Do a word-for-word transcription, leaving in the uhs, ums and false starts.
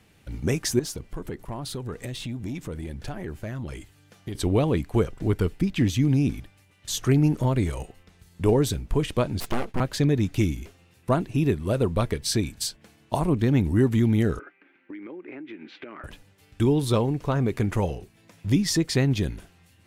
makes this the perfect crossover S U V for the entire family. It's well equipped with the features you need: streaming audio, doors and push-button start proximity key, front heated leather bucket seats, auto-dimming rearview mirror, remote engine start, dual zone climate control, V six engine,